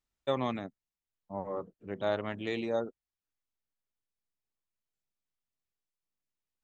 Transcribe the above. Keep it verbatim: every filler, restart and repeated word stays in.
उन्होंने और रिटायरमेंट ले लिया।